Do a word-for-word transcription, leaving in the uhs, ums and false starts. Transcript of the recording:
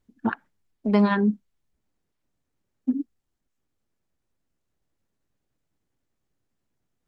Pak, dengan